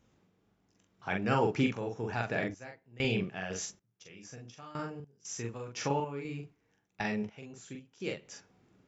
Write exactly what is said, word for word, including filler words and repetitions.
I know people who have the exact name as Jason Chan, Siva Choi, and Heng Swee Keat.